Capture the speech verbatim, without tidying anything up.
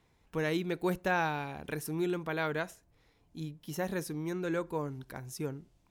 por ahí me cuesta resumirlo en palabras, y quizás resumiéndolo con canción,